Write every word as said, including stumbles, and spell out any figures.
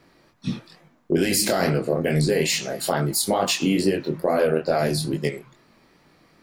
With this kind of organization, I find it's much easier to prioritize within